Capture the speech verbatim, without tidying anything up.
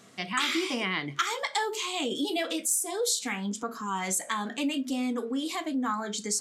How have you been? I'm okay. You know, it's so strange because, um, and again, we have acknowledged this